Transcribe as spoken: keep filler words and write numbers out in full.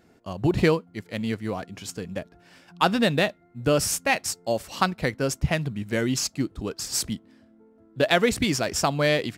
uh, Boot Hill if any of you are interested in that. Other than that, the stats of hunt characters tend to be very skewed towards speed. The average speed is like somewhere, if